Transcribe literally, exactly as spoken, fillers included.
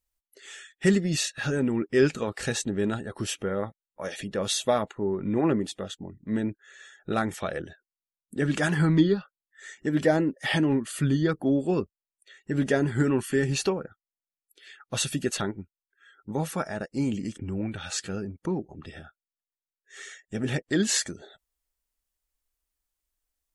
Heldigvis havde jeg nogle ældre kristne venner, jeg kunne spørge, og jeg fik da også svar på nogle af mine spørgsmål, men langt fra alle. Jeg vil gerne høre mere. Jeg vil gerne have nogle flere gode råd. Jeg vil gerne høre nogle flere historier. Og så fik jeg tanken, hvorfor er der egentlig ikke nogen, der har skrevet en bog om det her? Jeg vil have elsket